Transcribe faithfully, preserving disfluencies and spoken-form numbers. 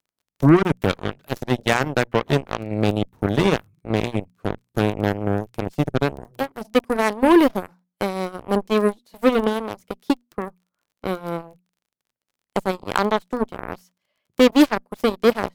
burde gøre ondt. Altså det er hjernen, der går ind og manipulerer med en på, på en eller anden måde. Kan man sige det på den måde? Ja, altså det kunne være en mulighed. Øh, men det er jo selvfølgelig noget, man skal kigge på. Øh, altså i andre studier også. Det vi har kunne se i det her